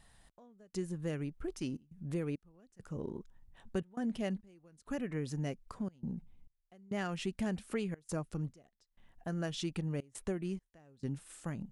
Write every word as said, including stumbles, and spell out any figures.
All that is very pretty, very poetical, but one can't pay one's creditors in that coin, and now she can't free herself from debt unless she can raise thirty thousand francs.